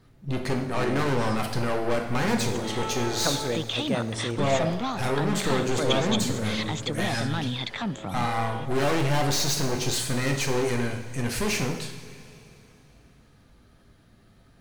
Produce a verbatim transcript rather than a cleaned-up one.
You can already know well enough to know what my answer was, which is... Come through again this evening. Well, Howard Storage is my answer. As to where the money had come from. Uh, we already have a system which is financially in inefficient,